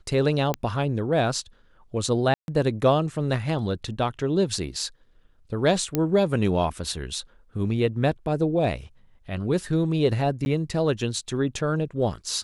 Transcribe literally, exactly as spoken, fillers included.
Tailing out behind the rest was a lad that had gone from the hamlet to Doctor Livesey's. The rest were revenue officers, whom he had met by the way, and with whom he had had the intelligence to return at once.